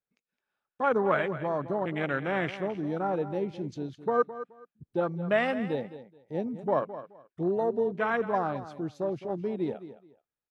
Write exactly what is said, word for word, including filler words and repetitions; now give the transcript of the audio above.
By the way, while going international, the United Nations is, quote, demanding, end quote, global guidelines for social media.